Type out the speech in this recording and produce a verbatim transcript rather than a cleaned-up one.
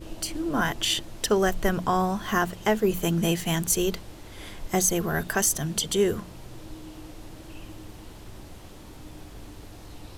too much to let them all have everything they fancied, as they were accustomed to do.